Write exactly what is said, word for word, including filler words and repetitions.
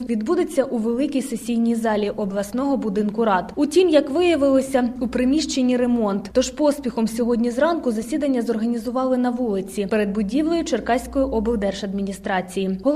відбудеться у великій сесійній залі обласного будинку рад. Утім, як виявилося, у приміщенні ремонт. Тож поспіхом сьогодні зранку засідання зорганізували на вулиці перед будівлею Черкаської облдержадміністрації.